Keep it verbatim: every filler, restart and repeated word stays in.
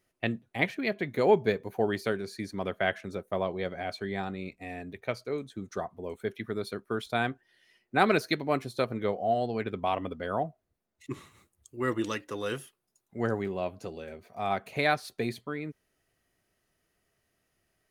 And actually, we have to go a bit before we start to see some other factions that fell out. We have Asuryani and Custodes who've dropped below fifty for this first time. Now I'm going to skip a bunch of stuff and go all the way to the bottom of the barrel. Where we like to live. Where we love to live. Uh, Chaos Space Marines.